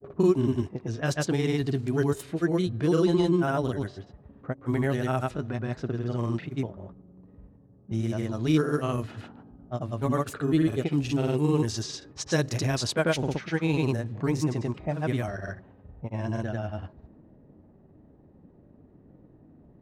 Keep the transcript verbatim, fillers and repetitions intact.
Putin is estimated to be worth forty billion dollars, primarily off the backs of his own people. The uh, leader of, of North Korea, Kim Jong-un, is said to have a special train that brings him caviar. And uh,